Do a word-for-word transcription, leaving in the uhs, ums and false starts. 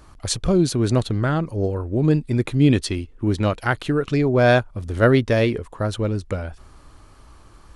I suppose there was not a man or a woman in the community who was not accurately aware of the very day of Crasweller's birth.